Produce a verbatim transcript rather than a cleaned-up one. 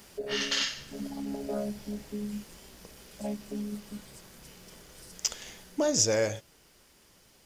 Mas é.